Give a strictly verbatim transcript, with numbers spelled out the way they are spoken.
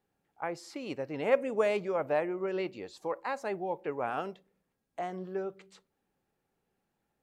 I see that in every way you are very religious, for as I walked around and looked